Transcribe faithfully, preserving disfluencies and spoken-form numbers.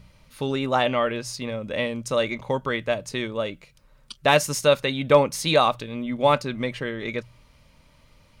fully Latin artists, you know, and to like incorporate that too. Like that's the stuff that you don't see often, and you want to make sure it gets